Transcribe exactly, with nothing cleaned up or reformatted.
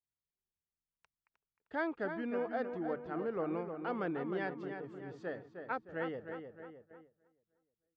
Kanka bi no de watermelon no ama n'ani agye ɛfiri sɛ aprɛ yɛ dɛ.